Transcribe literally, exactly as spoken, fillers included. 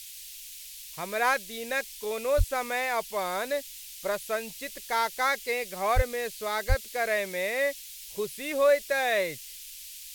हमरा दिनक कोनो समय अपन प्रसन्नचित्त काकाकेँ घरमे स्वागत करयमे खुशी होइत अछि।